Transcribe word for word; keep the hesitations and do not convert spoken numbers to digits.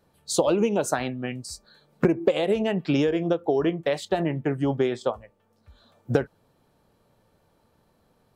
solving assignments, preparing and clearing the coding test and interview based on it. The